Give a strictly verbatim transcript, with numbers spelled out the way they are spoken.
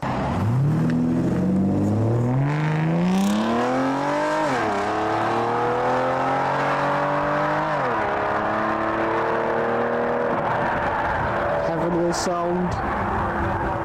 Heavenly sound.